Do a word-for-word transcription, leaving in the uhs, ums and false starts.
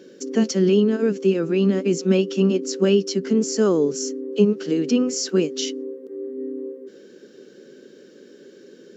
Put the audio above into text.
Theatalina of the arena is making its way to consoles, including Switch.